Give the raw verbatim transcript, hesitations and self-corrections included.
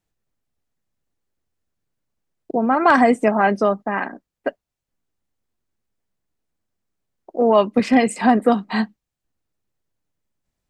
我妈妈很喜欢做饭，我不是很喜欢做饭。